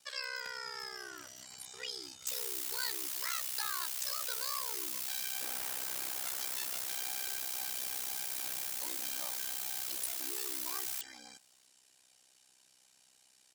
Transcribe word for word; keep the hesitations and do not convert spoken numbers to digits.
Three, two, one, blast off to the moon! Oh no, it's a new monster in the